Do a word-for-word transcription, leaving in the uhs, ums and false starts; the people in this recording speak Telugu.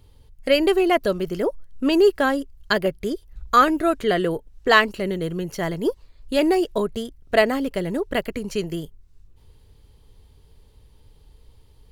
రెండువేల తొమ్మిదిలో మినీకాయ్, అగట్టి, ఆండ్రోట్ లలో ప్లాంట్లను నిర్మించాలని ఎన్ఐఓటీ ప్రణాళికలను ప్రకటించింది.